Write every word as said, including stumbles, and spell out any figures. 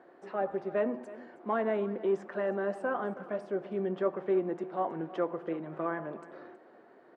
Hybrid event. My name is Claire Mercer. I'm Professor of Human Geography in the Department of Geography and Environment.